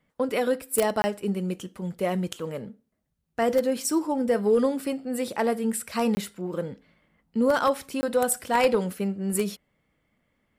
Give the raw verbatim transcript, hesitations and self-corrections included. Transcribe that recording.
und er rückt sehr bald in den Mittelpunkt der Ermittlungen. Bei der Durchsuchung der Wohnung finden sich allerdings keine Spuren. Nur auf Theodors Kleidung finden sich